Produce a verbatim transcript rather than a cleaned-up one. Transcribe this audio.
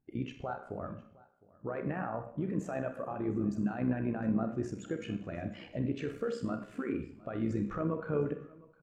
each platform. Right now, you can sign up for Audioboom's nine ninety-nine monthly subscription plan and get your first month free by using promo code